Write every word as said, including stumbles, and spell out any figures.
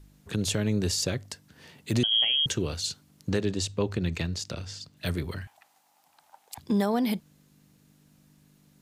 concerning this sect, it is to us that it is spoken against us everywhere. No one had